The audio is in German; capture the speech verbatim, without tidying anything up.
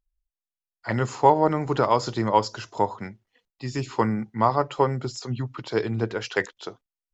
Eine Vorwarnung wurde außerdem ausgesprochen, die sich von Marathon bis zum Jupiter Inlet erstreckte.